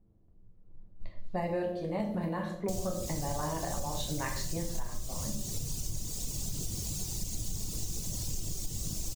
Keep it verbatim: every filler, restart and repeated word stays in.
Wij wurkje net mei nachtploegen en wij lade en lossen nachts gjin fraachwein.